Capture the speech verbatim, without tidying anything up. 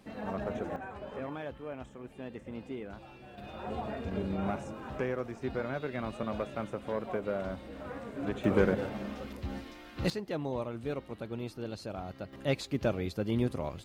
Non la faccio più. E ormai la tua è una soluzione definitiva? Ma spero di sì per me, perché non sono abbastanza forte da decidere. E sentiamo ora il vero protagonista della serata, ex chitarrista di New Trolls.